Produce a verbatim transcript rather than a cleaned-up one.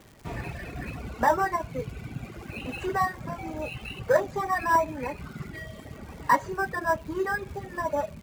まもなく一番線に電車が参ります。足元の黄色い線まで